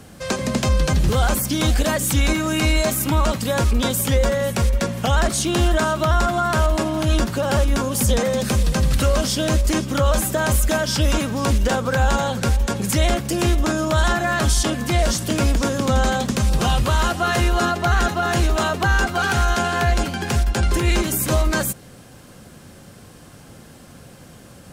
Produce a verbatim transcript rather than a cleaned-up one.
Глазки красивые смотрят мне след, очаровала улыбкою всех. Кто же ты, просто скажи, будь добра, где ты была раньше, где ж ты была? Ва-бабай, ва-бабай, ва-бабай, ты словно...